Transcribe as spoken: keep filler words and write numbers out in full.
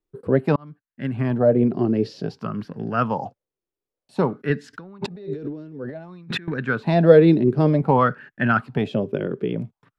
curriculum and handwriting on a systems level. So it's going to be a good one. We're going to address handwriting and Common Core and occupational therapy.